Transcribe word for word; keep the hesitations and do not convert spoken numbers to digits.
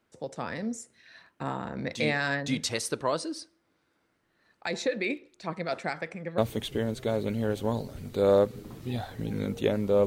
multiple times. Um, do, you, and do you test the prices? I should be talking about traffic and conversion. Enough experienced guys in here as well. And uh, yeah, I mean, at the end, uh,